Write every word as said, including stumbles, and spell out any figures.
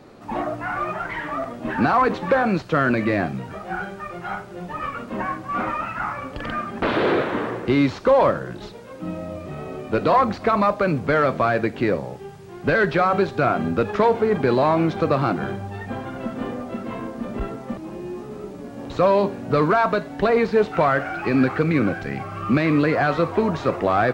Now it's Ben's turn again. He scores. The dogs come up and verify the kill. Their job is done. The trophy belongs to the hunter. So the rabbit plays his part in the community, mainly as a food supply